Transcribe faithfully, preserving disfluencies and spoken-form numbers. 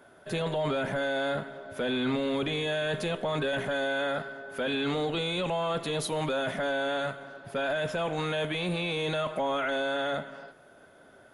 ضبحا فالموريات قدحا فالمغيرات صبحا فأثرن به نقعا